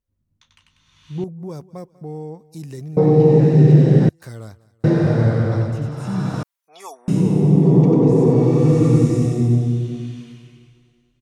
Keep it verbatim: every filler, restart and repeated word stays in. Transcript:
Gbogbo àpapọ̀ ilẹ̀ ní Nàìjíríà àkàrà àti tíì ní òwúrọ̀ ọjọ́ ìsinmi.